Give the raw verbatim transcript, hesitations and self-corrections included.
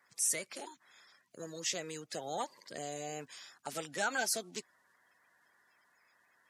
סקר, הם אמרו שהן מיותרות, אבל גם לעשות בדיקות,